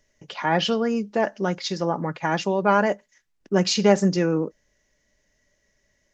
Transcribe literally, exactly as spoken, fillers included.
casually that like she's a lot more casual about it. Like she doesn't do